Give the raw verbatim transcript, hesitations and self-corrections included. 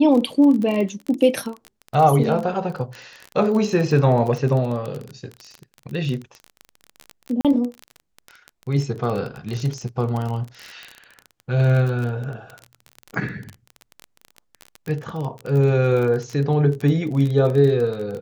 Et on trouve bah, du coup Petra. Ah oui, ah, C'est... ah, d'accord. Ah oui, c'est c'est dans, bah, c'est dans, euh, c'est c'est dans l'Égypte. Bah non. Oui, c'est pas l'Égypte, c'est pas le Moyen-Orient. Euh, Petra, euh, c'est dans le pays où il y avait, euh,